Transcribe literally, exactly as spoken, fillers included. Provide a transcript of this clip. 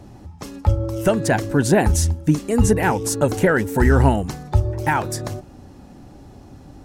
Thumbtack presents the ins and outs of caring for your home. Out.